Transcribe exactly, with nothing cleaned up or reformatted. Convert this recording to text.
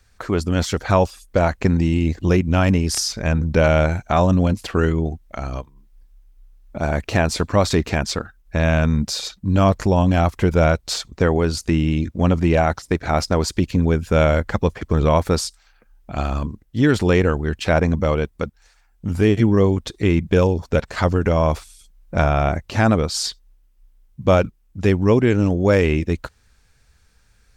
who was the Minister of Health back in the late nineties. And uh, Alan went through um, uh, cancer, prostate cancer. And not long after that, there was the one of the acts they passed. And I was speaking with uh, a couple of people in his office. Um, years later, we were chatting about it, but they wrote a bill that covered off uh, cannabis, but they wrote it in a way, they